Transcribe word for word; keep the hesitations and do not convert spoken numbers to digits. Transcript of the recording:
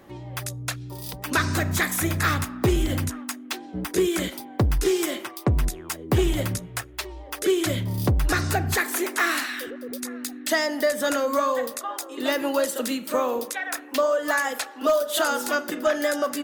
Michael Jackson, I beat it, beat it, beat it, beat it, beat it. Michael Jackson, I. Ten days on a roll, eleven ways to be pro. More life, more trust, my people never be.